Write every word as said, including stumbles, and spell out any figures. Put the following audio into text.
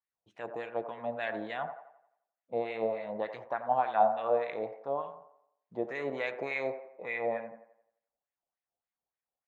Y yo te recomendaría, eh, ya que estamos hablando de esto, yo te diría que eh,